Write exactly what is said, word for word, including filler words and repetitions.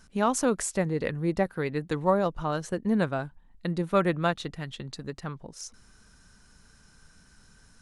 He also extended and redecorated the royal palace at Nineveh and devoted much attention to the temples.